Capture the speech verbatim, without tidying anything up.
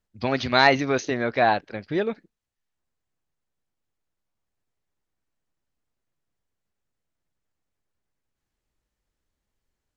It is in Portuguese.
Bom demais, e você, meu cara? Tranquilo?